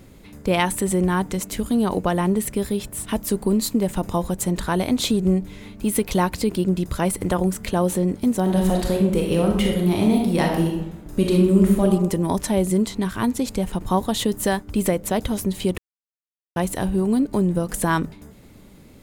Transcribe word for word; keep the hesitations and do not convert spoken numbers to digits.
Der erste Senat des Thüringer Oberlandesgerichts hat zugunsten der Verbraucherzentrale entschieden. Diese klagte gegen die Preisänderungsklauseln in Sonderverträgen der E.ON Thüringer Energie A G. Mit dem nun vorliegenden Urteil sind nach Ansicht der Verbraucherschützer die seit zweitausendvier Preiserhöhungen unwirksam.